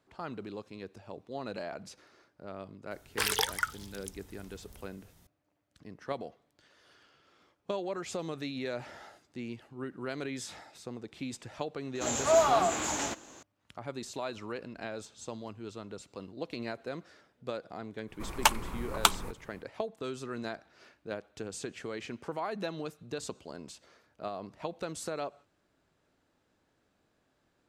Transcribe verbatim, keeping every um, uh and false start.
time to be looking at the help wanted ads. Um, that can, that can uh, get the undisciplined in trouble. Well, what are some of the, uh, the root remedies, some of the keys to helping the undisciplined? I have these slides written as someone who is undisciplined looking at them, but I'm going to be speaking to you as, as trying to help those that are in that, that uh, situation. Provide them with disciplines. Um, help them set up